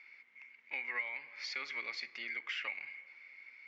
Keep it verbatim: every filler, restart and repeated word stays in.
Overall, sales velocity looks strong.